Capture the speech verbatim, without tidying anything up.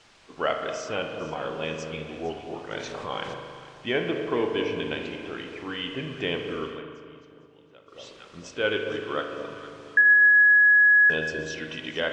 Rapid ascent for Meyer Lansky in the world of organized crime. The end of Prohibition in nineteen thirty-three didn't dampen Lansky's criminal endeavors. Instead, it redirected them. And in strategic action.